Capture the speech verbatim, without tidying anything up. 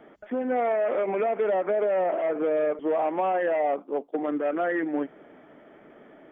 چون ملا برادر از زعمای و قماندانای